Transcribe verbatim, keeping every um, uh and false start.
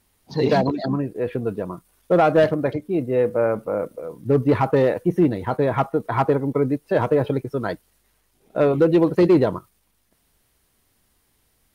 এটা এমন এমনই সুন্দর জামা। তো রাজা এখন দেখে কি যে দর্জি হাতে কিছুই নাই, হাতে হাতে হাতে এরকম করে দিচ্ছে, হাতে আসলে কিছু নাই। দর্জি বলতেছে এটাই জামা।